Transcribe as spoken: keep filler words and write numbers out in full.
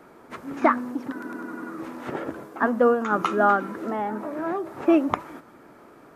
I'm doing a vlog, man. I think